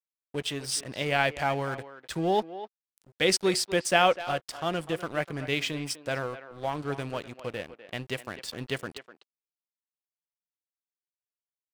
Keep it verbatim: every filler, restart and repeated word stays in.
which is an A I-powered tool, basically spits out a ton of different recommendations that are longer than what you put in, and different, and different.